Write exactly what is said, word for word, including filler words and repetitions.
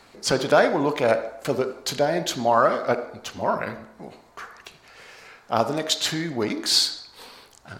So today we'll look at, for the today and tomorrow, uh, tomorrow, oh, crikey, uh, the next two weeks, uh,